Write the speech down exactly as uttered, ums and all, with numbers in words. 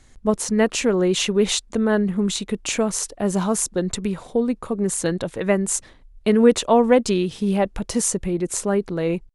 But naturally she wished the man whom she could trust as a husband to be wholly cognizant of events in which already he had participated slightly.